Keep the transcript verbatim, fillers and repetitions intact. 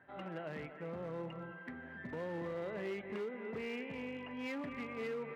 lời câu bầu ơi thương bi nhiêu điều